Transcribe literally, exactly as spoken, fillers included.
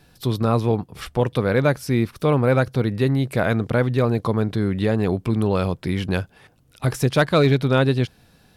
s názvom V športovej redakcii, v ktorom redaktori denníka N pravidelne komentujú dianie uplynulého týždňa. Ak ste čakali, že tu nájdete